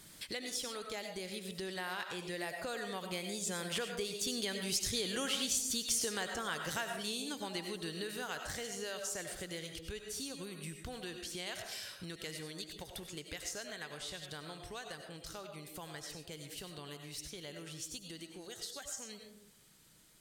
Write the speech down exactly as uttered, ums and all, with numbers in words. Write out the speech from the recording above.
La mission locale des Rives de l'Aa et de la Colme organise un job dating industrie et logistique ce matin à Gravelines. Rendez-vous de neuf heures à treize heures, salle Frédéric Petit, rue du Pont de Pierre. Une occasion unique pour toutes les personnes à la recherche d'un emploi, d'un contrat ou d'une formation qualifiante dans l'industrie et la logistique de découvrir soixante